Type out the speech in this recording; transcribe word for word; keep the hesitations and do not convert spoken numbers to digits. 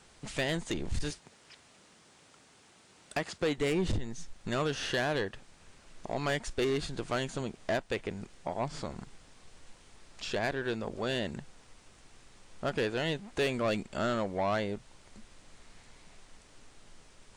fancy. Just expeditions. Now they're shattered. All my expeditions of finding something epic and awesome. Shattered in the wind. Okay, is there anything like, I don't know why it